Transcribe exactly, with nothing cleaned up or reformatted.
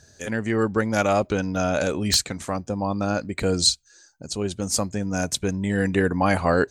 interviewer bring that up and uh, at least confront them on that, because that's always been something that's been near and dear to my heart.